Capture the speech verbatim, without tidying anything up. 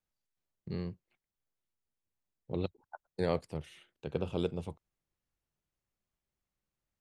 امم والله حسني اكتر، انت كده خلتني افكر.